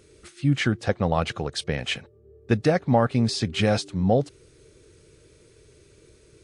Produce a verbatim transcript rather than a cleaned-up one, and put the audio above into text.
future technological expansion. The deck markings suggest multiple